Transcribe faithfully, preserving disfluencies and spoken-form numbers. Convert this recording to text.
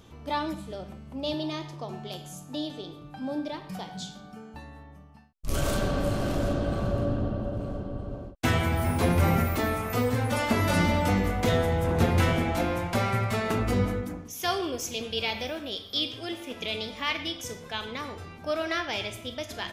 Ground floor, Neminath Complex, D Wing, Mundra, Kutch. સૌ મુસ્લિમ બિરાદરોને ઈદ ઉલ ફિત્રની હાર્દિક શુભકામનાઓ. Corona વાયરસથી બચવા